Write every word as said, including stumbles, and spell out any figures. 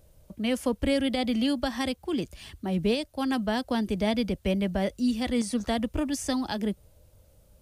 Ne for prioridade liu bahare kulit, mas be quando a quantidade depende da resultado de produção agrícola.